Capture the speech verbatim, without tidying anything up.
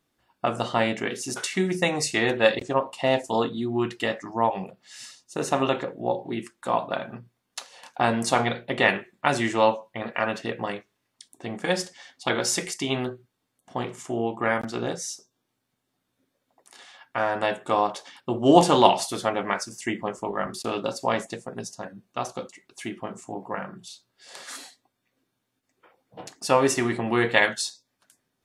of the hydrates. There's two things here that if you're not careful you would get wrong. So let's have a look at what we've got then. And so I'm going to, again, as usual, I'm going to annotate my thing first. So I've got sixteen point four grams of this. And I've got the water lost was kind of a massive three point four grams. So that's why it's different this time. That's got three point four grams. So obviously we can work out